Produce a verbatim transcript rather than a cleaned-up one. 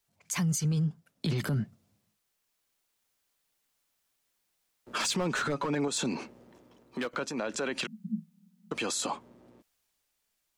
장지민 일금. 하지만 그가 꺼낸 것은 몇 가지 날짜를 기록한 비었어.